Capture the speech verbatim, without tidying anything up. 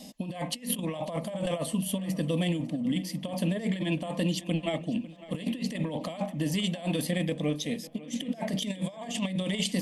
unde accesul la parcarea de la subsol este domeniu public, situație nereglementată nici până acum. Proiectul este blocat de zeci de ani de o serie de procese. Nu știu dacă cineva își mai dorește